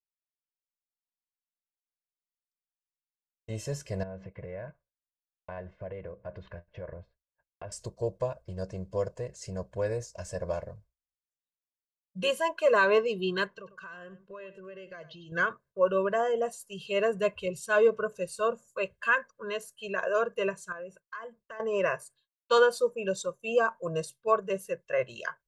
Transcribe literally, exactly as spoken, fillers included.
Dices que nada se crea, alfarero a tus cachorros. Haz tu copa y no te importe si no puedes hacer barro. Dicen que el ave divina trocada en puerto de gallina, por obra de las tijeras de aquel sabio profesor, fue Kant un esquilador de las aves altaneras, toda su filosofía un sport de cetrería.